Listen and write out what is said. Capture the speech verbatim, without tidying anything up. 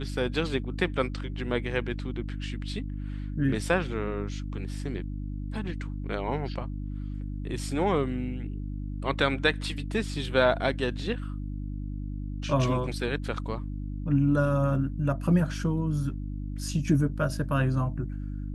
C'est-à-dire, j'ai goûté plein de trucs du Maghreb et tout depuis que je suis petit. Mais Oui. ça, je, je connaissais, mais pas du tout. Mais vraiment pas. Et sinon, euh, en termes d'activité, si je vais à Agadir, tu, tu me Euh, conseillerais de faire quoi? la, la première chose, si tu veux passer, par exemple,